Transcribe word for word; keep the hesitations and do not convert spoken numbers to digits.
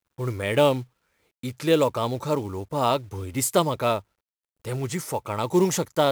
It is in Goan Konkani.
पूण मॅडम, इतल्या लोकांमुखार उलोवपाक भंय दिसता म्हाका. ते म्हजी फकाणां करूंक शकतात.